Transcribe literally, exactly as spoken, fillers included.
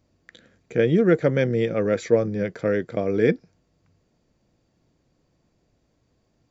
can you recommend me a restaurant near Karikal Lane